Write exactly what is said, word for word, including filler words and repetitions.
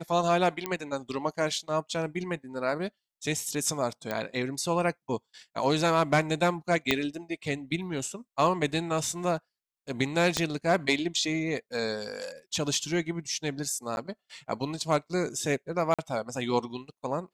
falan hala bilmediğinden, duruma karşı ne yapacağını bilmediğinden abi senin stresin artıyor. Yani evrimsel olarak bu. Yani o yüzden abi ben neden bu kadar gerildim diye kendi bilmiyorsun. Ama bedenin aslında e, binlerce yıllık abi belli bir şeyi e, çalıştırıyor gibi düşünebilirsin abi. Ya bunun için farklı sebepleri de var tabii. Mesela yorgunluk falan